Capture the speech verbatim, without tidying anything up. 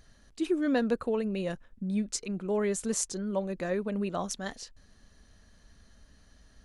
Do you remember calling me a mute, inglorious Liston long ago when we last met?